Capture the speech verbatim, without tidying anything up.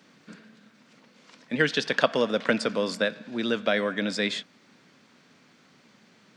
And here's just a couple of the principles that we live by organization.